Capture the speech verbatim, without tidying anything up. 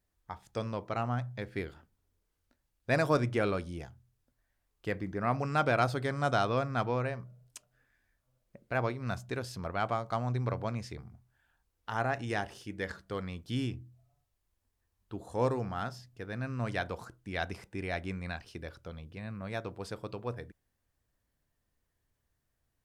Αυτό το πράγμα έφυγα. Δεν έχω δικαιολογία. Και επί την ώρα μου να περάσω και να τα δω, να πω ρε, πρέπει να πάω γυμναστήριο σήμερα, πρέπει να πάω κάνω την προπόνησή μου. Άρα η αρχιτεκτονική του χώρου μας, και δεν εννοώ για, το, για τη κτηριακή την αρχιτεκτονική, εννοώ για το πώς έχω τοποθετήσει.